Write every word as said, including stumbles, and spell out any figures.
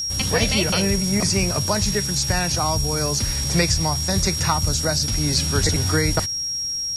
Thank you. I'm going to be using a bunch of different Spanish olive oils to make some authentic tapas recipes for some great